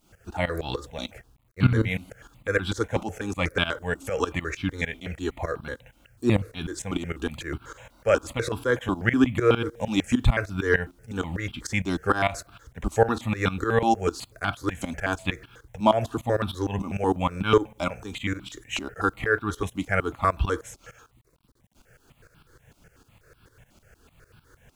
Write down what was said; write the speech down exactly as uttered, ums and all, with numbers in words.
The entire wall is blank. You know mm-hmm. what I mean? And there's just a couple things like that where it felt like they were shooting in an empty apartment. Yeah. And that somebody moved into. But the special effects were really good. Only a few times did their, you know, reach exceed their grasp. The performance from the young girl was absolutely fantastic. The mom's performance was a little bit more one note. I don't think she, she her character was supposed to be kind of a complex